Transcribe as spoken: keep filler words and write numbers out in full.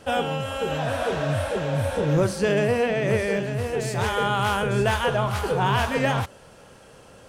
José Salado había